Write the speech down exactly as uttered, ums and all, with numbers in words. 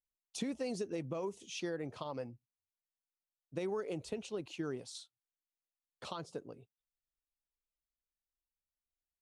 Two things that they both shared in common. They were intentionally curious, constantly.